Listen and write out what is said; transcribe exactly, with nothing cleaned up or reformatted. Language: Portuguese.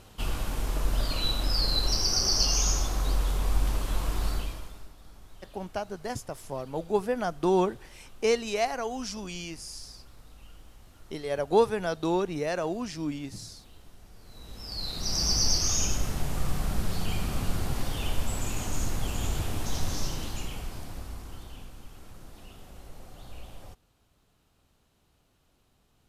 É contada desta forma: o governador, ele era o juiz. Ele era governador e era o juiz.